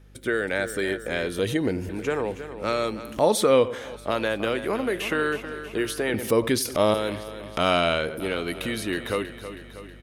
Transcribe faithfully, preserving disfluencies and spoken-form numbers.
an athlete as a human in general. Um, also, on that note, you want to make sure that you're staying focused on, uh, you know, the cues of your coach.